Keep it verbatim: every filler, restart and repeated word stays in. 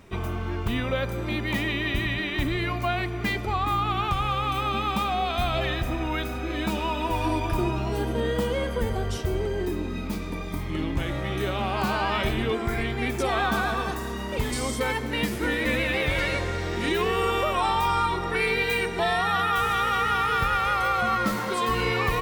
You let me be, you make me fight with you. I could never live without you. You make me high, you bring me down, you set me free, you hold me bound to you.